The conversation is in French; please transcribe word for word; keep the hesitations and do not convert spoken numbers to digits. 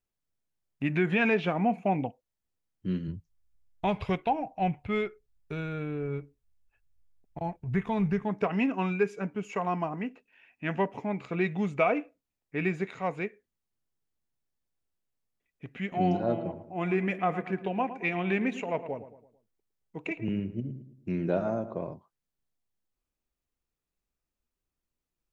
Il devient légèrement fondant. Mhm. Entre-temps, on peut, euh, on- dès qu'on dès qu'on termine, on le laisse un peu sur la marmite et on va prendre les gousses d'ail et les écraser. Et puis, on, D'accord. on les met avec les tomates et on les met sur la poêle. OK? Mhm. D'accord.